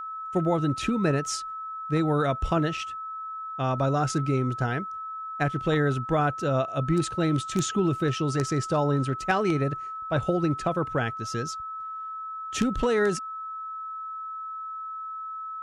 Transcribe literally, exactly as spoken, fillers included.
For more than two minutes, they were uh, punished uh, by loss of game time. After players brought uh, abuse claims to school officials, they say Stallings retaliated by holding tougher practices. Two players